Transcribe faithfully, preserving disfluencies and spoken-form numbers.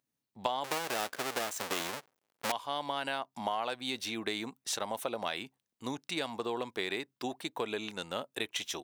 ബാബ രാഘവദാസിന്റെയും മഹാമാന മാളവീയജിയുടെയും ശ്രമഫലമായി നൂറ്റി അമ്പതോളം പേരെ തൂക്കിക്കൊല്ലലിൽ നിന്ന് രക്ഷിച്ചു.